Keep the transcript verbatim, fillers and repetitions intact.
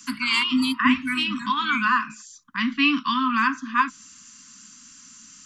Okay, I think all of us. I think all of us have